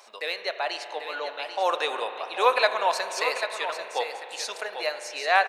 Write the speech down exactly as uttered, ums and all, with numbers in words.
Se vende a París como lo mejor de Europa. Y luego que la conocen, se decepcionan un poco y sufren de ansiedad